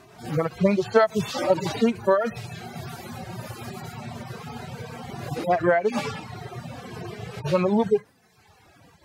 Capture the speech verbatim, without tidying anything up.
I'm going to clean the surface of the seat first. Get that ready. I'm going to lube it